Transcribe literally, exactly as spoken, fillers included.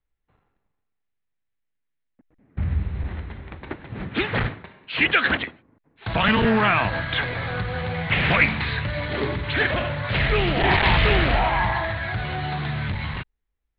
Final round. Fight!